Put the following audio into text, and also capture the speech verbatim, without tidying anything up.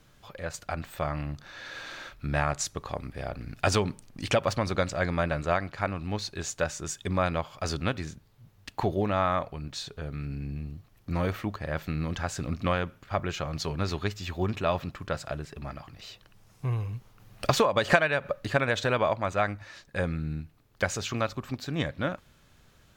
erst Anfang März bekommen werden. Also ich glaube, was man so ganz allgemein dann sagen kann und muss, ist, dass es immer noch, also ne, die Corona und ähm, neue Flughäfen und Hassin und neue Publisher und so, ne, so richtig rundlaufen tut das alles immer noch nicht. Mhm. Ach so, aber ich kann an der, ich kann an der Stelle aber auch mal sagen, ähm, dass das schon ganz gut funktioniert, ne?